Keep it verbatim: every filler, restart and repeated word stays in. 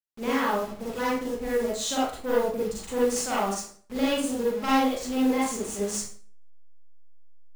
Now the flanking pyramid shot forth into twin stars, blazing with violet luminescences.